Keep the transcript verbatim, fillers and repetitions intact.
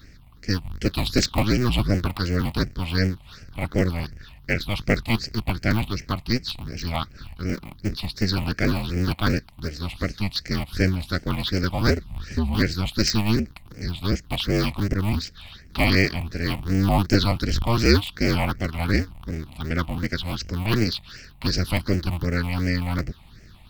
que tots els descobrint no són per casualitat, posem, recorda, els dos partits i per tant els dos partits, ja eh, insisteix en que no depèn dels dos partits que fem esta coalició de govern i els dos decidim, els dos P S O E i Compromís, que entre moltes altres coses, que ara parlaré, també la publicació dels convenis, que s'ha fet contemporàniament a la